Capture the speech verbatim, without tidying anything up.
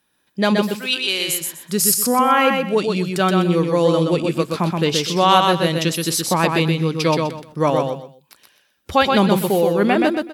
Number three is describe what you've done in your role and what you've accomplished rather than just describing your job role. Point number four, remember